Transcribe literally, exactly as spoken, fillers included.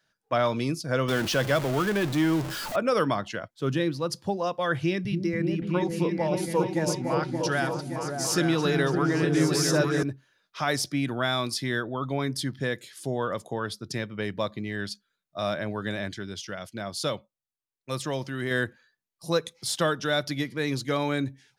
by all means, head over there and check out. But we're going to do another mock draft. So, James, let's pull up our handy dandy Pro Football Focus mock draft simulator. We're going to do seven high-speed rounds here. We're going to pick for, of course, the Tampa Bay Buccaneers, uh, and we're going to enter this draft now. So let's roll through here. Click Start Draft to get things going.